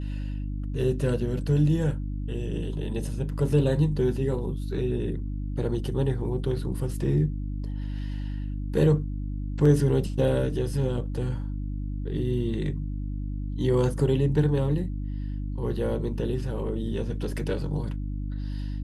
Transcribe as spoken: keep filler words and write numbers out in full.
eh, te va a llover todo el día eh, en estas épocas del año, entonces digamos, eh, para mí que manejo moto es un fastidio, pero pues uno ya, ya se adapta y, y o vas con el impermeable o ya vas mentalizado y aceptas que te vas a mojar.